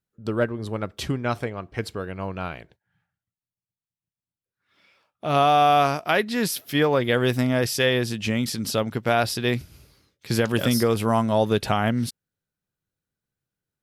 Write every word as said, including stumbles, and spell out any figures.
the Red Wings went up two nothing on Pittsburgh in oh nine? Uh, I just feel like everything I say is a jinx in some capacity because everything yes. goes wrong all the time.